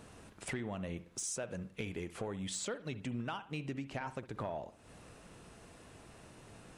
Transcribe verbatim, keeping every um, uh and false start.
three one eight, seven eight eight four. You certainly do not need to be Catholic to call.